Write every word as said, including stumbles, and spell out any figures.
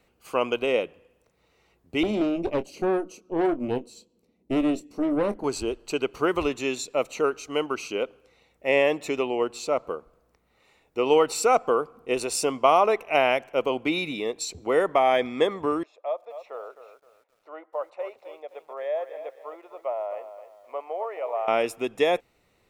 from the dead. Being a church ordinance, it is prerequisite to the privileges of church membership and to the Lord's Supper. The Lord's Supper is a symbolic act of obedience whereby members of the church, through partaking of the bread and the fruit of the vine, memorialize the death